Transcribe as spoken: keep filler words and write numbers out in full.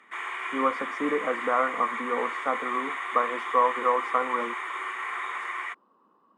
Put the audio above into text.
He was succeeded as Baron of Deols-Chateauroux by his twelve-year-old son Ray.